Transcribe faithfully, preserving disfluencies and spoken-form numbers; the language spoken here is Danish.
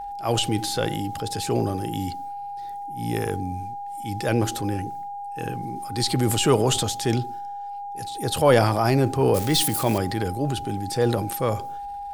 afsmitte sig i præstationerne i, i, øh, i Danmarks turnering. Øh, og det skal vi jo forsøge at ruste os til. Jeg, jeg tror, jeg har regnet på, at hvis vi kommer i det der gruppespil, vi talte om før,